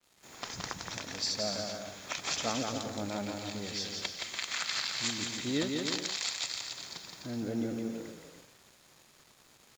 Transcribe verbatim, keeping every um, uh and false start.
Das ist Strang of banana peels. You peel, and when you